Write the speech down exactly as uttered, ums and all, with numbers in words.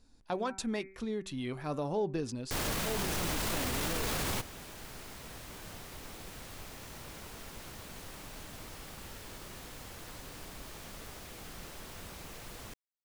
I want to make clear to you how the whole business, the whole misunderstanding arose.